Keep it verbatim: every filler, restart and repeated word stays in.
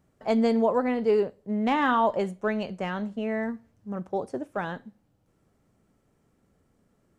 And then what we're going to do now is bring it down here. I'm going to pull it to the front.